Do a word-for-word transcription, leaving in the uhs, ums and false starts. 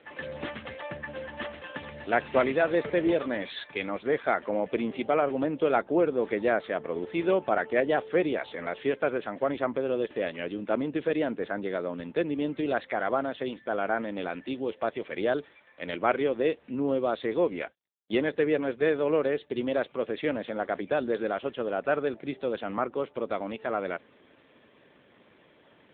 La actualidad de este viernes, que nos deja como principal argumento el acuerdo que ya se ha producido para que haya ferias en las fiestas de San Juan y San Pedro de este año. Ayuntamiento y feriantes han llegado a un entendimiento y las caravanas se instalarán en el antiguo espacio ferial en el barrio de Nueva Segovia. Y en este viernes de Dolores, primeras procesiones en la capital desde las ocho de la tarde. El Cristo de San Marcos protagoniza la de la...